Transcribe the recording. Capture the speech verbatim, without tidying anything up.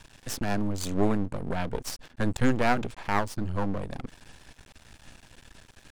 This man was ruined by rabbits, and turned out of house and home by them.